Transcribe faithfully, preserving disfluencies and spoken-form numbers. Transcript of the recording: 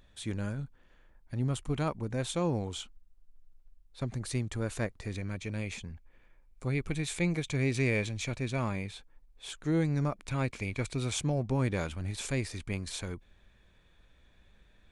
you know, and you must put up with their souls." Something seemed to affect his imagination, for he put his fingers to his ears and shut his eyes, screwing them up tightly just as a small boy does when his face is being soaped.